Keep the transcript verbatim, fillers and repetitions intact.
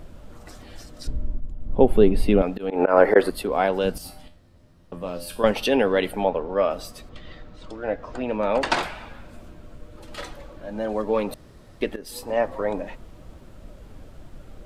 Hopefully you can see what I'm doing now. Here's the two eyelets of uh, scrunched in already from all the rust. So we're going to clean them out. And then we're going to get this snap ring that